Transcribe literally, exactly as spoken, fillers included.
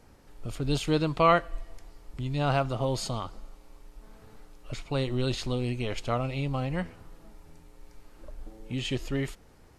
But for this rhythm part, you now have the whole song. Let's play it really slowly together. Start on A minor. Use your three